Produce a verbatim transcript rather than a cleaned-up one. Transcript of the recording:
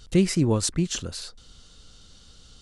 Daisy was speechless.